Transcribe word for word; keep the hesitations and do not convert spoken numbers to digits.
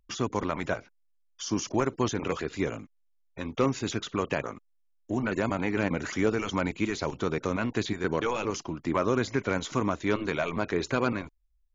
por la mitad. Sus cuerpos enrojecieron. Entonces explotaron. Una llama negra emergió de los maniquíes autodetonantes y devoró a los cultivadores de transformación del alma que estaban en